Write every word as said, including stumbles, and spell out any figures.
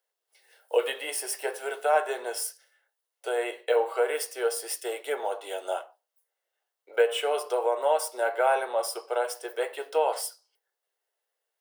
O didysis ketvirtadienis tai Eucharistijos įsteigimo diena. Bet šios dovanos negalima suprasti be kitos.